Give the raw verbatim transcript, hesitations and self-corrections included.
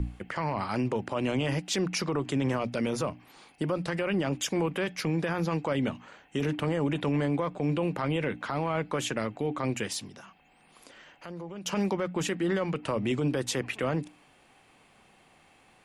평화, 안보, 번영의 핵심 축으로 기능해왔다면서 이번 타결은 양측 모두의 중대한 성과이며 이를 통해 우리 동맹과 공동 방위를 강화할 것이라고 강조했습니다. 한국은 천구백구십일 년부터 미군 배치에 필요한